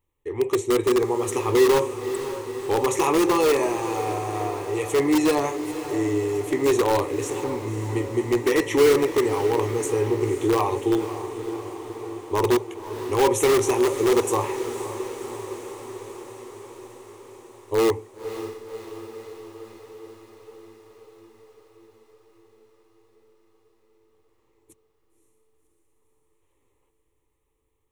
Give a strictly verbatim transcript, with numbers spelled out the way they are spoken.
ممكن سيناريو تاني لما مصلحة بيضاء. هو مصلحة بيضاء يا يا في ميزة إيه، في ميزة اه الاستحكام من من- من بعيد شوية ممكن يعورها مثلا، ممكن يقتلوها على طول برضك لو هو بيستخدم سلاح الابيض صح. اهو